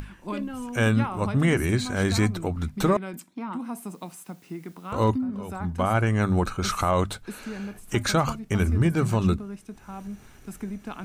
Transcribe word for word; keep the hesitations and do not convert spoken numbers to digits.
Und, genau. En ja, wat meer is, hij zit op de troon. Ook openbaringen wordt geschouwd. Ik zag in het midden van de